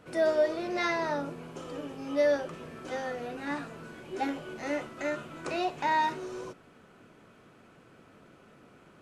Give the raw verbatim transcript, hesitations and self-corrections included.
Do you know? Do you, do you know? Uh, uh, uh, uh, uh.